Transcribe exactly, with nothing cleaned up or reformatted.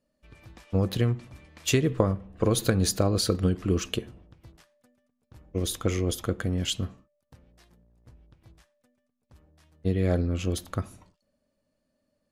Смотрим. Черепа просто не стало с одной плюшки. Жестко-жестко, конечно. Нереально жестко.